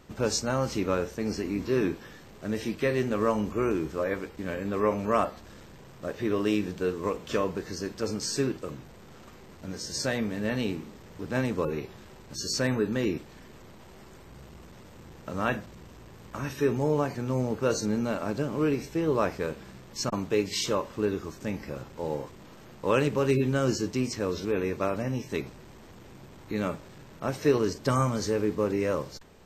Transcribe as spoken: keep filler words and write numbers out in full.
personality by the things that you do. And if you get in the wrong groove, like every, you know, in the wrong rut, like people leave the job because it doesn't suit them. And it's the same in any with anybody. It's the same with me. And I, I feel more like a normal person in that I don't really feel like a some big shot political thinker or or anybody who knows the details really about anything. You know, I feel as dumb as everybody else.